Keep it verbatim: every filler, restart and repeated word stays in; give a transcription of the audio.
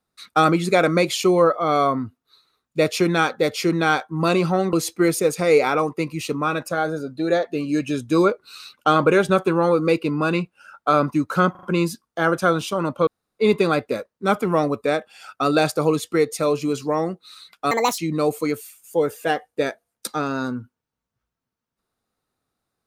Um, you just got to make sure um, that you're not that you're not money hungry. The Spirit says, "Hey, I don't think you should monetize this or do that." Then you just do it. Um, but there's nothing wrong with making money um, through companies, advertising, showing on post, anything like that. Nothing wrong with that, unless the Holy Spirit tells you it's wrong. Um, unless you know for your for a fact that um,